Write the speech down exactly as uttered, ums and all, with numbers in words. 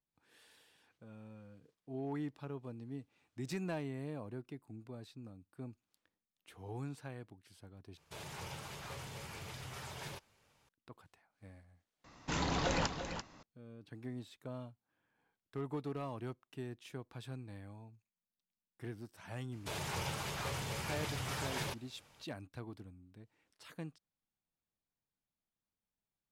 어, 오이팔오 번님이 늦은 나이에 어렵게 공부하신 만큼 좋은 사회복지사가 되셨다. 똑같아요. 예. 어, 정경희 씨가 돌고 돌아 어렵게 취업하셨네요. 그래도 다행입니다. 사회복지사의 일이 쉽지 않다고 들었는데 차근